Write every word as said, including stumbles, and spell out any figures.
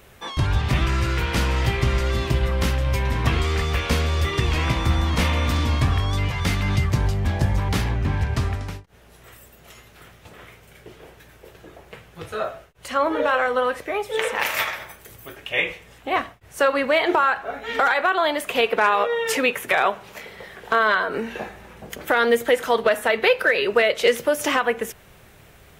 What's up? Tell them about our little experience we just had. With the cake? Yeah. So we went and bought, or I bought Elena's cake about two weeks ago um, from this place called West Side Bakery, which is supposed to have like this